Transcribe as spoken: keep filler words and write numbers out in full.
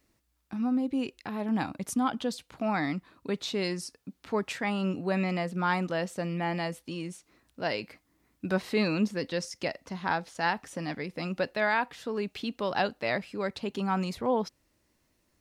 well, maybe, I don't know. It's not just porn, which is portraying women as mindless and men as these, like, buffoons that just get to have sex and everything. But there are actually people out there who are taking on these roles.